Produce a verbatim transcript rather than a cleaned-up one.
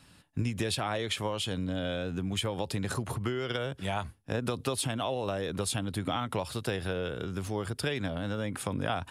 niet des Ajax was en uh, er moest wel wat in de groep gebeuren. Ja. He, dat, dat zijn allerlei, dat zijn natuurlijk aanklachten tegen de vorige trainer. En dan denk ik van, ja,